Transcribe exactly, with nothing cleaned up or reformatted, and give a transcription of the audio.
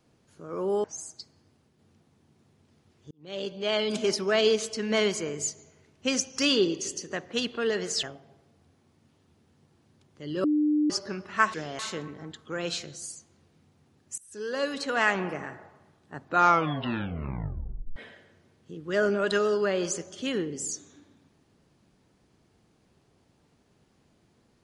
For all he made known his ways to Moses, his deeds to the people of Israel. The Lord was compassionate and gracious, slow to anger, abounding. He will not always accuse,